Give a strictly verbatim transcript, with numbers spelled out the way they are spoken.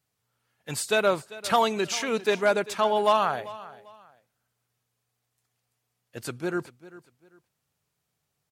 Instead of telling the truth, they'd rather tell a lie. It's a bitter